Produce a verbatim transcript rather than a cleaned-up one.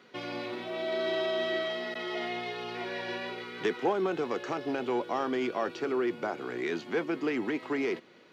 Deployment of a Continental Army artillery battery is vividly recreated